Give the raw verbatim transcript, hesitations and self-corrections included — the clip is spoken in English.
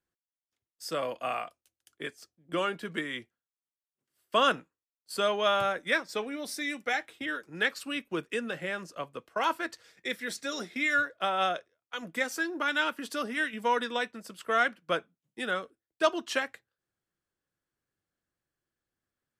So uh, it's going to be fun. So, uh, yeah, so we will see you back here next week with In the Hands of the Prophet. If you're still here, uh, I'm guessing by now, if you're still here, you've already liked and subscribed, but, you know, double check.